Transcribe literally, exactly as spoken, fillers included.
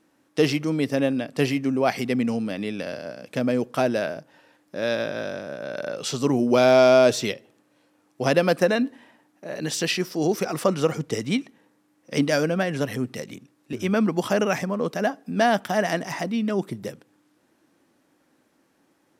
تجد مثلا تجد الواحد منهم يعني كما يقال صدره واسع، وهذا مثلا نستشفه في ألفاظ الجرح والتعديل عند علماء الجرح والتعديل. الإمام البخاري رحمه الله تعالى ما قال عن أحد إنه كذاب،